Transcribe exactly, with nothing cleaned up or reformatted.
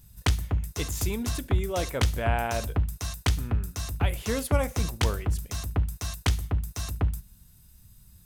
It seems to be like a bad... Hmm. I, here's what I think worries me.